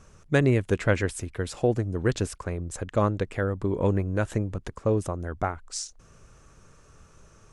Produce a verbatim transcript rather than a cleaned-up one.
Many of the treasure seekers holding the richest claims had gone to Caribou owning nothing but the clothes on their backs.